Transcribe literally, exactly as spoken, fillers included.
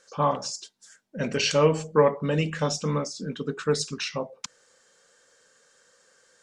passed, and the shelf brought many customers into the crystal shop.